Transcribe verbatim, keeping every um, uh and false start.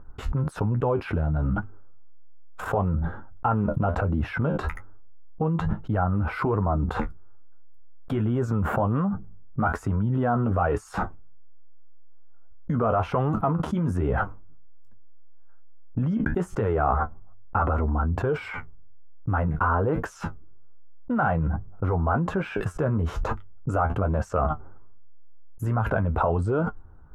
zum Deutschlernen von Ann-Nathalie Schmidt und Jan Schurmand. Gelesen von Maximilian Weiß. Überraschung am Chiemsee. Lieb ist er ja, aber romantisch? Mein Alex? Nein, romantisch ist er nicht, sagt Vanessa. Sie macht eine Pause